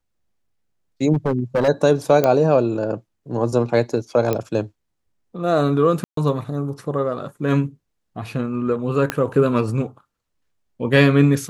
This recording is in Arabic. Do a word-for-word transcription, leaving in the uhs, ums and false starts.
في مسلسلات طيب بتتفرج عليها ولا معظم الحاجات اللي بتتفرج على الافلام؟ لا انا دلوقتي معظم الحاجات بتفرج على افلام عشان المذاكره وكده مزنوق وجايه مني